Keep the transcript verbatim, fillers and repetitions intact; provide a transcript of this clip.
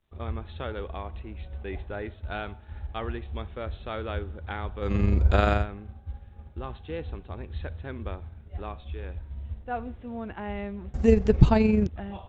I'm a solo artist these days. Um, I released my first solo album um, last year sometime, I think September last year. That was the one, um, the the pine, uh,